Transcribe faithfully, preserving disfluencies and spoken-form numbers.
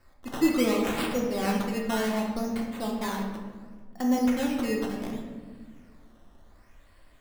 Betugeland Betugeland är vi bara här på en sån där. Men det är ju